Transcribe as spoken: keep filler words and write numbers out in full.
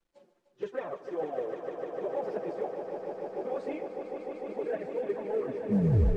J'espère, si on, on pense à cette question, on peut aussi se poser la question des commandes.